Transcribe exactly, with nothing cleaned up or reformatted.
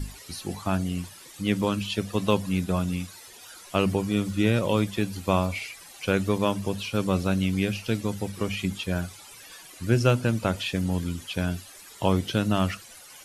wysłuchani, nie bądźcie podobni do nich, albowiem wie Ojciec wasz, czego wam potrzeba, zanim jeszcze go poprosicie. Wy zatem tak się módlcie: Ojcze nasz,